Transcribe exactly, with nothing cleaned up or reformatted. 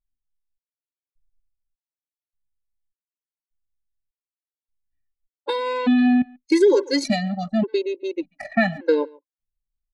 其实我之前好像哔哩哔哩看的